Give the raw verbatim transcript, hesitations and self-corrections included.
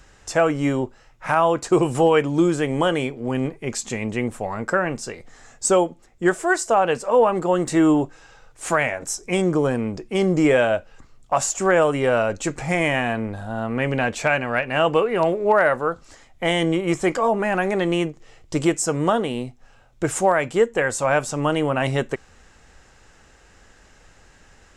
tell you how to avoid losing money when exchanging foreign currency. So your first thought is, oh, I'm going to France, England, India, Australia, Japan, uh, maybe not China right now, but you know, wherever. And you think, oh man, I'm going to need to get some money before I get there, so I have some money when I hit the